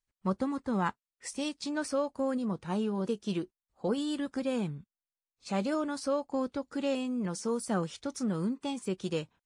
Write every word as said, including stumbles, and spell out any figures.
もともとは不整地の走行にも対応できるホイールクレーン。車両の走行とクレーンの操作を一つの運転席で